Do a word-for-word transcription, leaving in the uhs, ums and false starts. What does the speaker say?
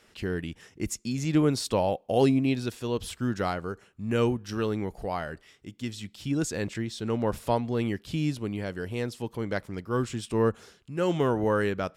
security. It's easy to install. All you need is a Phillips screwdriver. No drilling required. It gives you keyless entry, so no more fumbling your keys when you have your hands full coming back from the grocery store. No more worry about